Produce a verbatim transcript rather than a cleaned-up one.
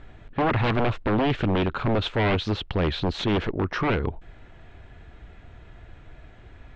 Who would have enough belief in me to come as far as this place and see if it were true?